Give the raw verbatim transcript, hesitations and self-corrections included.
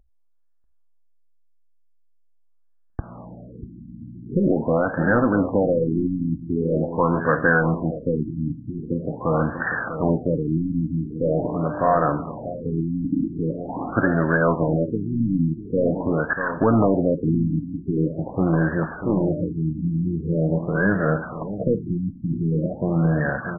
Well, Black, now that we've got our leading to the form of our bearings and states in the simple form, and we've got a leading installed on the bottom, putting the rails on it, one note about the leading situation clean is your tool has a new rail wherever, put the leading on there.